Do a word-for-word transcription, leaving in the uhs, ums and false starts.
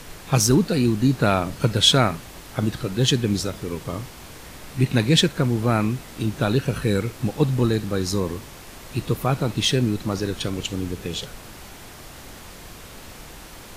הזהות היהודית החדשה, המתחדשת במזרח אירופה, מתנגשת כמובן עם תהליך אחר מאוד בולט באזור, היא תופעת האנטישמיות מאז אלף תשע מאות שמונים ותשע.